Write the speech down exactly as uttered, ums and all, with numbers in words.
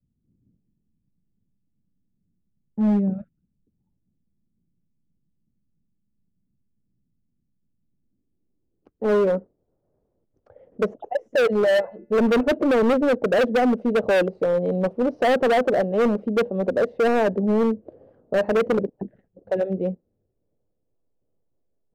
أيوه. أيوه. بس باحس ال لمّا بنحط مايونيز ما بتبقاش بقى مفيدة خالص، يعني المفروض السلطة بقى تبقى إن هي مفيدة فما تبقاش فيها دهون ولا الحاجات اللي بتتخن والكلام دي.